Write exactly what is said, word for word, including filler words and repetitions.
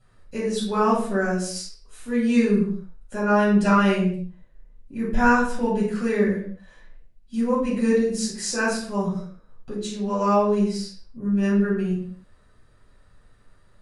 It is well for us, for you, that I am dying. Your path will be clear. You will be good and successful, but you will always remember me.